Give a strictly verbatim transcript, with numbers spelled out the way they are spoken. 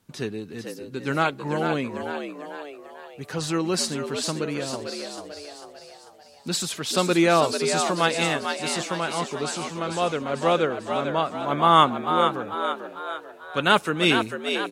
It, it's, it's, they're not growing, they're not growing because they're listening for somebody else. This is for somebody else. This is for my aunt. This is for my uncle. This is for my mother, my brother, my, mo- my mom, whoever. But not for me.